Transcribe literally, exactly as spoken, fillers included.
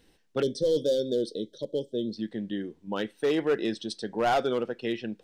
But until then, there's a couple things you can do. My favorite is just to grab the notification,